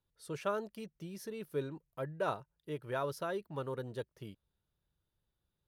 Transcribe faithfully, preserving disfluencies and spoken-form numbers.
सुशांत की तीसरी फ़िल्म अड्डा एक व्यावसायिक मनोरंजक थी।